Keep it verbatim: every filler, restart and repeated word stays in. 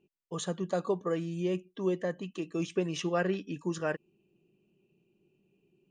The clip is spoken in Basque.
osatutako proiektuetatik ekoizpen izugarri ikusgarria.